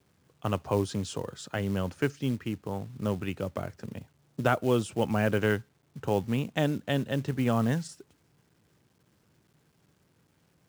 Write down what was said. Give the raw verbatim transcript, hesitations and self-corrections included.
an opposing source. I emailed fifteen people. Nobody got back to me. That was what my editor told me. And, and, and to be honest,